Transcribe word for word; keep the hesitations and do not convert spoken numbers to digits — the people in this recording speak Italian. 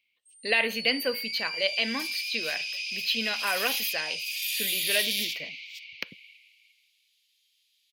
La residenza ufficiale è Mount Stewart, vicino a Rothesay, sull'isola di Bute.